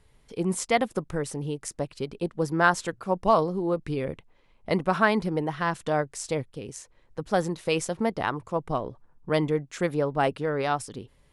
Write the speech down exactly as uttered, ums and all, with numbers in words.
Instead of the person he expected, it was Master Cropole who appeared, and behind him in the half-dark staircase, the pleasant face of Madame Cropole, rendered trivial by curiosity.